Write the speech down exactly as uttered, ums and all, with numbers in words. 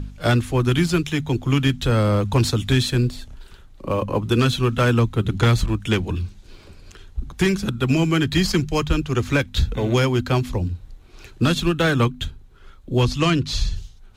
and for the recently concluded uh, consultations uh, of the national dialogue at the grassroots level. Things at the moment, it is important to reflect uh, where we come from. National dialogue was launched